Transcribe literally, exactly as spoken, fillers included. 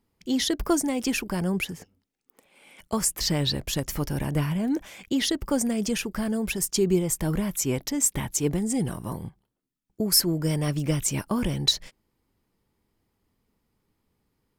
i szybko znajdzie szukaną przez... Ostrzeże przed fotoradarem i szybko znajdzie szukaną przez Ciebie restaurację czy stację benzynową. Usługę Nawigacja Orange